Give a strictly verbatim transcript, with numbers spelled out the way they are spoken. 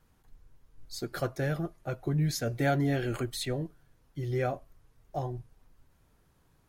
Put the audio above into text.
Ce cratère a connu sa dernière éruption il y a ans.